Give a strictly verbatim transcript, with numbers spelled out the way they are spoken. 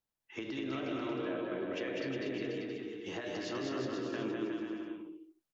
He did not know that by rejecting the gift, he had dishonored the family.